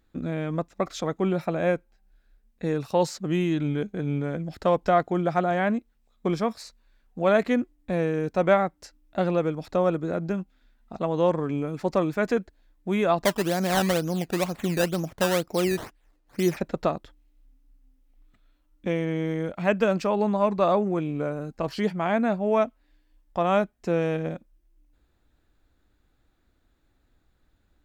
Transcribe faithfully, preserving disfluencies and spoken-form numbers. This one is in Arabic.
آآ ما اتفرّجتش على كل الحلقات آآ الخاصة بال ال المحتوى بتاع كل حلقة يعني، كل شخص، ولكن آآ تابعت أغلب المحتوى اللي بيتقدّم على مدار ال الفترة اللي فاتت، وأعتقد يعني أأمل إن هم كل واحد فيهم بيقدّم محتوى كويس في الحتّة بتاعته. آآ هابدأ إن شاء الله النهارده أول ترشيح معانا هو قناة